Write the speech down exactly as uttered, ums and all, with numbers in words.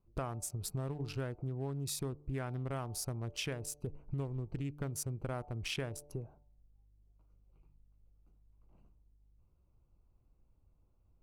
танцем. Снаружи от него несет пьяным рамсом отчасти, но внутри концентратом счастья.